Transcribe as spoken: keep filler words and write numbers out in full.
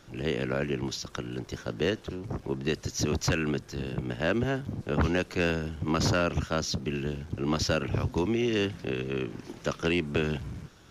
الهيئة العليا المستقلة للانتخابات وبدأت تسلمت مهامها. هناك مسار خاص بالمسار الحكومي تقريب